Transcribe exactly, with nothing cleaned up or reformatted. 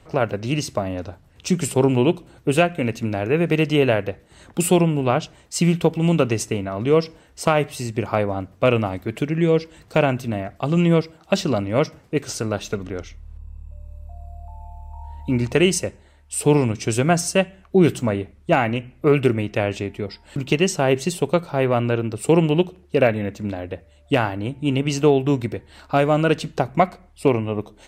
da değil İspanya'da. Çünkü sorumluluk özerk yönetimlerde ve belediyelerde. Bu sorumlular sivil toplumun da desteğini alıyor, sahipsiz bir hayvan barınağa götürülüyor, karantinaya alınıyor, aşılanıyor ve kısırlaştırılıyor. İngiltere ise sorunu çözemezse uyutmayı yani öldürmeyi tercih ediyor. Ülkede sahipsiz sokak hayvanlarında sorumluluk yerel yönetimlerde. Yani yine bizde olduğu gibi hayvanlara çip takmak zorunluluk.